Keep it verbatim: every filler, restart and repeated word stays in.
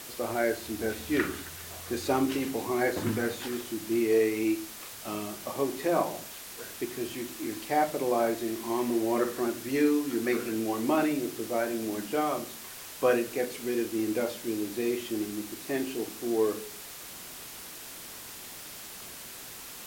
What's the highest and best use? To some people, highest and best use would be a, uh, a hotel, because you, you're capitalizing on the waterfront view, you're making more money, you're providing more jobs, but it gets rid of the industrialization and the potential for